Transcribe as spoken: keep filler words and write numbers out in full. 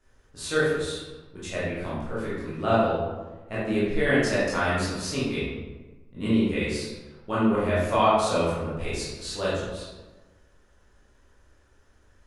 The surface, which had become perfectly level, had the appearance at times of sinking. In any case, one would have thought so from the pace of the sledges.